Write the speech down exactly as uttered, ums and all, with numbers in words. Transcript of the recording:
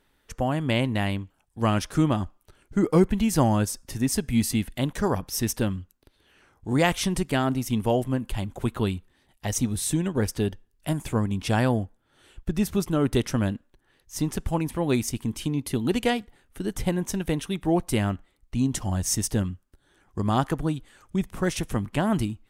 by a man named Raj Kumar, who opened his eyes to this abusive and corrupt system. Reaction to Gandhi's involvement came quickly, as he was soon arrested and thrown in jail. But this was no detriment, since upon his release he continued to litigate for the tenants and eventually brought down the entire system. Remarkably, with pressure from Gandhi,